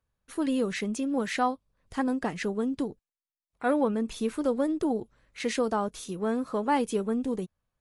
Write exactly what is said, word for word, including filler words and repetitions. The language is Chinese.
腹里有神经末梢，它能感受温度，而我们皮肤的温度是受到体温和外界温度的